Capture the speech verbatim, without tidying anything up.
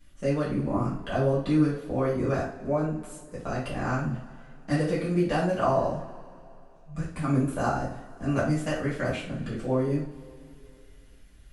Say what you want. I will do it for you at once if I can, and if it can be done at all. But come inside and let me set refreshment before you.